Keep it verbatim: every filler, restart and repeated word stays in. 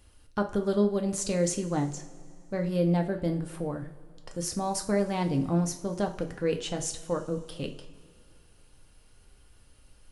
Up the little wooden stairs he went, where he had never been before, to the small square landing almost filled up with the great chest for oat cake.